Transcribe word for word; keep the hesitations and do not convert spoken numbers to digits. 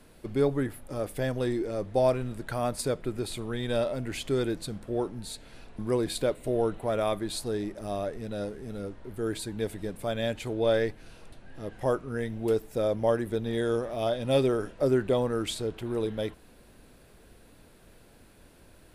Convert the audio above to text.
The Bilbrey uh, family uh, bought into the concept of this arena, understood its importance, really stepped forward quite obviously uh, in, a, in a very significant financial way, uh, partnering with uh, Marty Vanier uh, and other, other donors uh, to really make